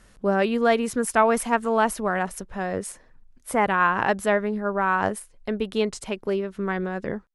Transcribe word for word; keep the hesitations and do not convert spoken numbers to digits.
"Well, you ladies must always have the last word, I suppose," said I, observing her rise, and begin to take leave of my mother.